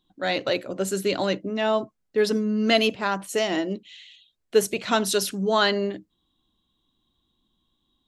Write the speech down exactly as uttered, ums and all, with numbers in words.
right? Like, oh, this is the only, no, there's many paths in. This becomes just one